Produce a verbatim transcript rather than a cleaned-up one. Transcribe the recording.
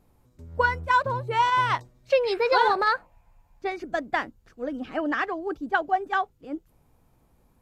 关娇同学，是你在叫我吗？啊、真是笨蛋！除了你，还有哪种物体叫关娇？连